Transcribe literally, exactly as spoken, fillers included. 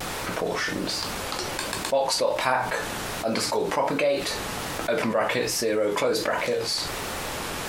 proportions. Box.pack underscore propagate, open brackets, zero, close brackets.